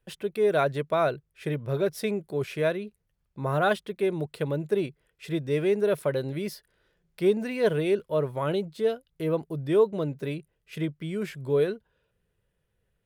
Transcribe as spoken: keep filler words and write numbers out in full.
महाराष्ट्र के राज्यपाल श्री भगत सिंह कोश्यारी, महाराष्ट्र के मुख्यमंत्री श्री देवेंद्र फडणवीस, केंद्रीय रेल और वाणिज्य एवं उद्योग मंत्री श्री पीयूष गोयल